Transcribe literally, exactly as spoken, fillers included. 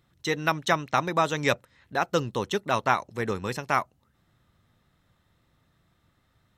trên năm trăm tám mươi ba doanh nghiệp đã từng tổ chức đào tạo về đổi mới sáng tạo.